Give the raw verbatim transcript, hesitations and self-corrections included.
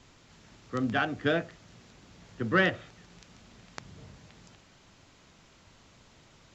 from Dunkirk to Brest.